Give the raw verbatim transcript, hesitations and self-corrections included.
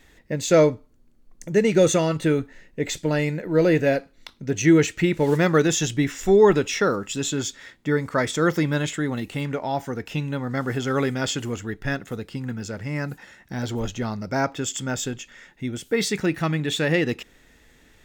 And so then he goes on to explain really that the Jewish people, remember, this is before the church. This is during Christ's earthly ministry when he came to offer the kingdom. Remember, his early message was repent, for the kingdom is at hand, as was John the Baptist's message. He was basically coming to say, hey, the